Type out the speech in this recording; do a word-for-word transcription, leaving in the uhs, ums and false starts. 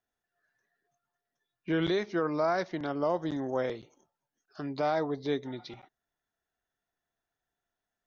You live your life in a loving way, and die with dignity.